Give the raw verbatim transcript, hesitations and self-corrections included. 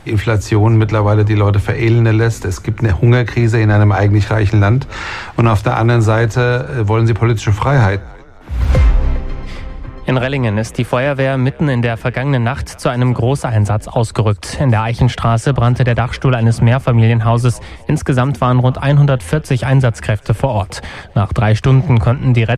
Inflation mittlerweile die Leute verelenden lässt. Es gibt eine Hungerkrise in einem eigentlich reichen Land. Und auf der anderen Seite wollen sie politische Freiheit. In Rellingen ist die Feuerwehr mitten in der vergangenen Nacht zu einem Großeinsatz ausgerückt. In der Eichenstraße brannte der Dachstuhl eines Mehrfamilienhauses. Insgesamt waren rund hundertvierzig Einsatzkräfte vor Ort. Nach drei Stunden konnten die